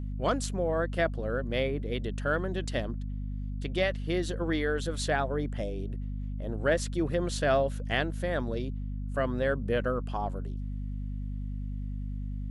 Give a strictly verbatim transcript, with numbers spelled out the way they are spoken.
Once more, Kepler made a determined attempt to get his arrears of salary paid and rescue himself and family from their bitter poverty.